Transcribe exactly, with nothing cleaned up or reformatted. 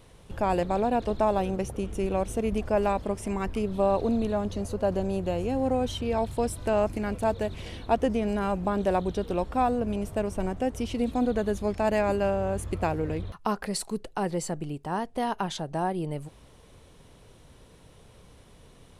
Valoarea totală a investițiilor se ridică la aproximativ un milion cinci sute de mii de euro și au fost finanțate atât din bani de la bugetul local, Ministerul Sănătății și din Fondul de Dezvoltare al Spitalului. A crescut adresabilitatea, așadar e nevoie